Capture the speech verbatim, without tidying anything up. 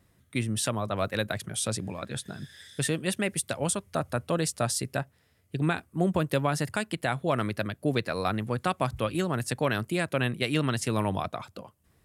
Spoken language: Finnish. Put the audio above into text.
kysymys samalla tavalla, että eletäänkö me jossain simulaatiossa näin. Jos, jos me ei pystytä osoittaa tai todistaa sitä, ja kun mä, mun pointti on vaan se, että kaikki tämä huono, mitä me kuvitellaan, niin voi tapahtua ilman, että se kone on tietoinen ja ilman, että sillä on omaa tahtoa.